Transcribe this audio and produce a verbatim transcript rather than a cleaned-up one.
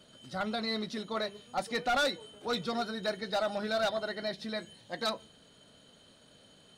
ঝান্ডা নিয়ে মিছিল করে। আজকে তারাই ওই জনজাতিদেরকে, যারা মহিলারা আমাদের এখানে এসেছিলেন, একটা